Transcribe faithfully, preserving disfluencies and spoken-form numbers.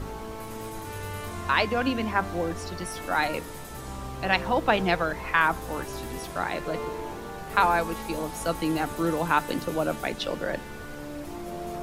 I don't even have words to describe, and I hope I never have words to describe, like, how I would feel if something that brutal happened to one of my children.